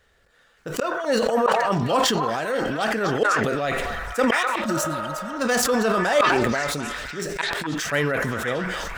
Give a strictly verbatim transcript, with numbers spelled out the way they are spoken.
The third one is almost unwatchable. I don't like it at all, but like, it's a masterpiece now. It's one of the best films ever made in comparison to this absolute train wreck of a film.